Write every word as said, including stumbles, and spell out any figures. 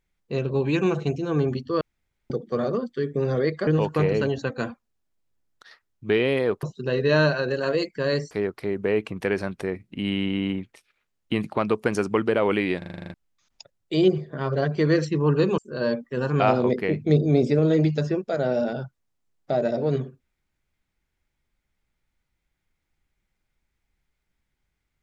El gobierno argentino me invitó a doctorado, estoy con una beca, unos Ok, cuantos años acá. ve, ok, La idea de la beca es, ok, ve, qué interesante. ¿Y, y cuándo pensás volver a Bolivia? y habrá que ver si volvemos a quedarme. Ah, Me, ok, me- me hicieron la invitación para, para, bueno,